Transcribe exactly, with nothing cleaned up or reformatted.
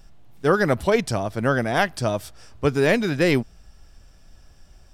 they're going to play tough and they're going to act tough. But at the end of the day,